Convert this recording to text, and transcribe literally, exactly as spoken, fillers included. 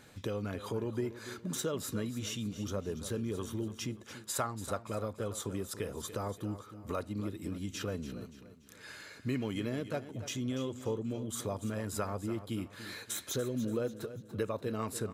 Smrtelné choroby musel s nejvyšším úřadem zemi rozloučit sám zakladatel sovětského státu Vladimír Iljič Lenin. Mimo jiné tak učinil formou slavné závěti z přelomu let devatenáct set